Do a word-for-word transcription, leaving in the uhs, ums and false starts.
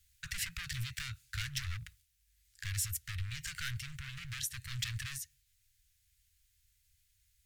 poate fi potrivită ca job, care să-ți permită ca în timpul liber să te concentrezi